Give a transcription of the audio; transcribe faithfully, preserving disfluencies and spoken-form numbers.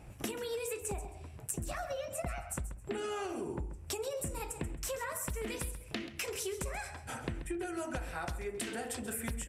Can we use it to, to kill the internet? No! Can the internet kill us through this computer? Do you no longer have the internet in the future?